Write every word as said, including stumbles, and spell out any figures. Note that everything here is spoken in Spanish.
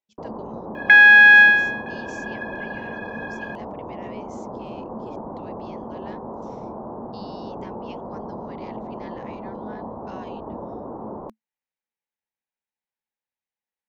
Visto como cuatro veces y siempre lloro como si es la primera vez que, que estoy viéndola. Y también cuando muere al final Iron Man, ay no.